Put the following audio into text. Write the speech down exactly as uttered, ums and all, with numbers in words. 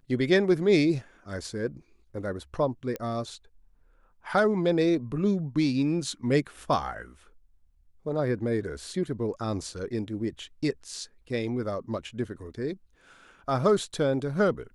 "You begin with me," I said, and I was promptly asked, "How many blue beans make five?" When I had made a suitable answer into which its came without much difficulty, our host turned to Herbert.